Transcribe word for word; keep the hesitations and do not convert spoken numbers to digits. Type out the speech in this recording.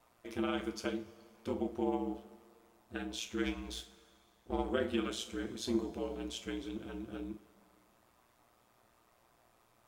You can either take double ball end strings or regular string, single ball end strings and, and, and